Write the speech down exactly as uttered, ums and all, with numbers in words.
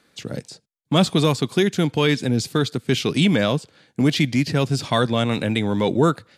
That's right. Musk was also clear to employees in his first official emails, in which he detailed his hard line on ending remote work